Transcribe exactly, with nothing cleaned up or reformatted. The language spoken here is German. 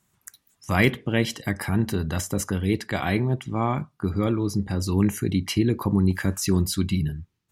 Weitbrecht erkannte, dass das Gerät geeignet war, gehörlosen Personen für die Telekommunikation zu dienen.